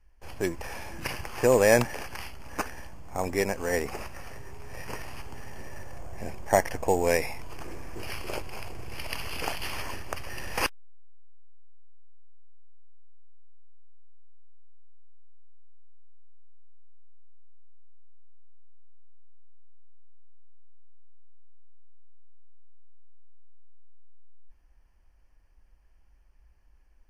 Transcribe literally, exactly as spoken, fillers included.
suit. Till then, I'm getting it ready in a practical way.